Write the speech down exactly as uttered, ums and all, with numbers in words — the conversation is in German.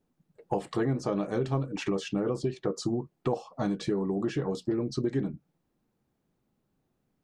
Auf Drängen seiner Eltern entschloss Schneider sich dazu, doch eine theologische Ausbildung zu beginnen.